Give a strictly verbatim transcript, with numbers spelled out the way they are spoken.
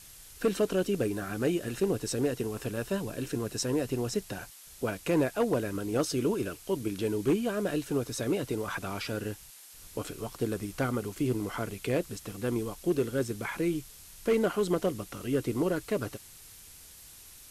في الفترة بين عامي ألف وتسعمائة وثلاثة وألف وتسعمائة وستة، وكان أول من يصل إلى القطب الجنوبي عام ألف وتسعمائة وأحد عشر. وفي الوقت الذي تعمل فيه المحركات باستخدام وقود الغاز البحري، فإن حزمة البطارية المركبة